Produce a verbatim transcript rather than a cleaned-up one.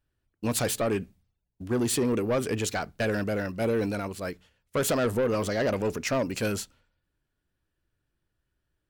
once I started really seeing what it was, it just got better and better and better. And then I was like, first time I ever voted, I was like, I got to vote for Trump because